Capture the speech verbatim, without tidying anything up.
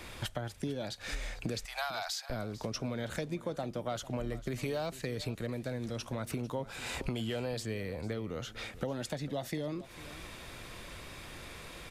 Las partidas destinadas al consumo energético, tanto gas como electricidad, eh, se incrementan en dos coma cinco millones de, de euros. Pero bueno, esta situación